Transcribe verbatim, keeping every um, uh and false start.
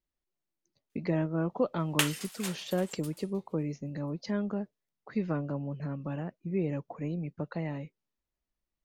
Bigaragara ko Angola ifite ubushake buke bwo kohereza ingabo cyangwa kwivanga mu ntambara ibera kure y'imipaka yayo